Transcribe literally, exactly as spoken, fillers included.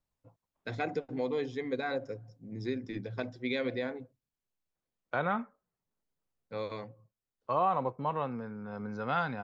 دخلت في موضوع الجيم ده؟ انت نزلت دخلت فيه جامد يعني؟ انا اه. اه انا بتمرن من من زمان